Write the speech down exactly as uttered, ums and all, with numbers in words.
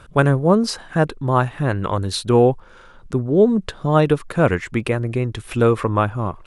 When I once had my hand on his door, the warm tide of courage began again to flow from my heart.